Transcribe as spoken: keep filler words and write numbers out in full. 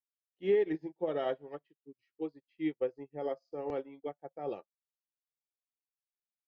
que eles encorajam atitudes positivas em relação à língua catalã.